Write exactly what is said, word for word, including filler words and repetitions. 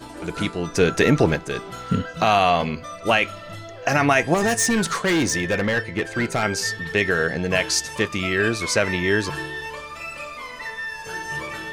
for the people to, to implement it. Hmm. Um, like, and I'm like, well, that seems crazy that America could get three times bigger in the next fifty years or seventy years.